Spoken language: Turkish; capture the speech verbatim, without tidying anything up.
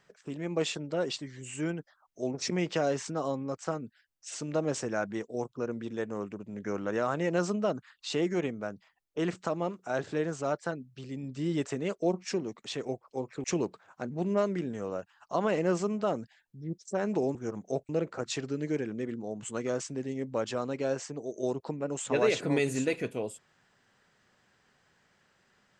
filmin başında işte yüzüğün oluşum hikayesini anlatan kısımda mesela bir orkların birilerini öldürdüğünü görürler. Ya hani en azından şey göreyim ben. Elif tamam, elflerin zaten bilindiği yeteneği orkçuluk, şey ok, orkçuluk. Hani bundan biliniyorlar. Ama en azından sen de onu diyorum. Okların kaçırdığını görelim. Ne bileyim, omzuna gelsin, dediğin gibi bacağına gelsin. O orkun ben o Ya da savaş yakın menzilde kötü olsun.